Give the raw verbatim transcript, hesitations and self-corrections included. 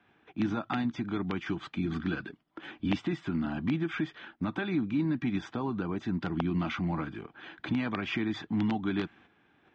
и за антигорбачевские взгляды. Естественно, обидевшись, Наталья Евгеньевна перестала давать интервью нашему радио. К ней обращались много лет